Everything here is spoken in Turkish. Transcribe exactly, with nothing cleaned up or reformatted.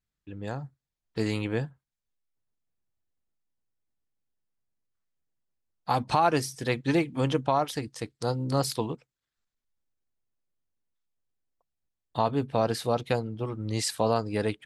Film ya. Dediğin gibi. Abi Paris direkt direkt önce Paris'e gitsek na- nasıl olur? Abi Paris varken dur Nice falan gerek